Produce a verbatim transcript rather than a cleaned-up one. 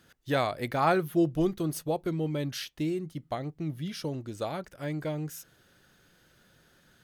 Ja, egal wo Bund und Swap im Moment stehen, die Banken, wie schon gesagt eingangs,